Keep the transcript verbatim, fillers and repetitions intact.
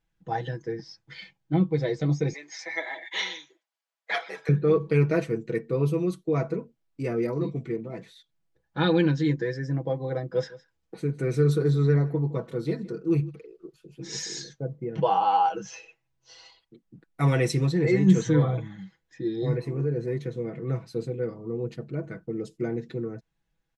Baila, entonces, no, pues ahí están los trescientos. Entre todo, pero Tacho, entre todos somos cuatro y había uno Sí. cumpliendo años. Ah, bueno, sí, entonces ese no pagó gran cosa. Entonces eso, eso será como cuatrocientos. Uy, pero eso, eso- eso es una cantidad. Parce. Amanecimos en ese dichoso Eso. bar. Sí. Amanecimos en ese dichoso bar. No, eso se le va a uno mucha plata con los planes que uno hace.